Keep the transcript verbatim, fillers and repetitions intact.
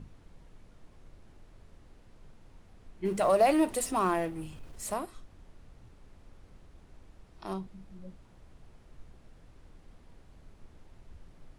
انت قليل ما بتسمع عربي صح؟ اه.